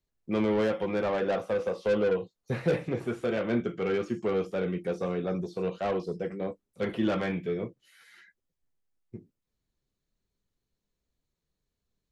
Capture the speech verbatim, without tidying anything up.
No me voy a poner a bailar salsa solo necesariamente, pero yo sí puedo estar en mi casa bailando solo house o techno tranquilamente, ¿no?